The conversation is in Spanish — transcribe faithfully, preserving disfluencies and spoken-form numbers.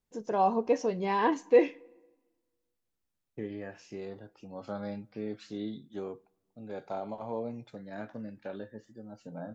tu trabajo que soñaste. Sí, así es, lastimosamente, sí, yo cuando ya estaba más joven soñaba con entrar al Ejército Nacional.